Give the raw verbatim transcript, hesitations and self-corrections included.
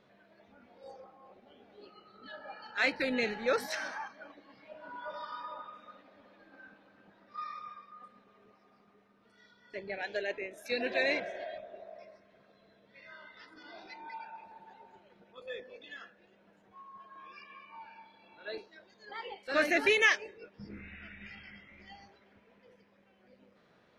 Ay, estoy nerviosa. Están llamando la atención otra vez. Josefina.